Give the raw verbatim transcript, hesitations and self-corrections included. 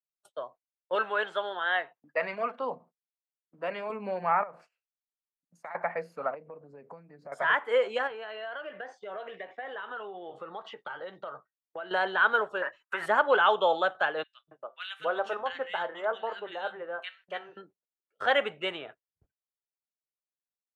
اسطى، اولمو إيه نظامه معاك؟ داني مولتو، داني اولمو ما اعرفش، ساعات أحسه لعيب برضه زي كوندي وساعات ساعات أحسه إيه يا يا يا راجل بس يا راجل ده كفاية اللي عمله في الماتش بتاع الإنتر، والّا اللي عمله في في الذهاب والعودة والله بتاع الإنتر، والّا في الماتش بتاع الريال برضه اللي قبل ده، كان خارب الدنيا.